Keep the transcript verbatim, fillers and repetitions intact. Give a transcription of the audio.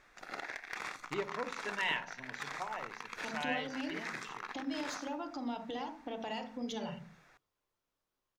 He approached the mass and was surprised at the size of the aperture. També es troba com a plat preparat congelat.